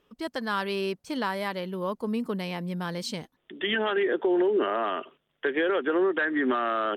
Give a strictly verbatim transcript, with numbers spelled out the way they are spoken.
ပြဿနာတွေဖြစ်လာရတယ်လို့ရောကိုမင်းကိုနိုင်ရမြင်ပါလဲရှင်ဒီဟာဒီအကုန်လုံးကတကယ်တော့ကျွန်တော်တို့တိုင်းပြည်မှာ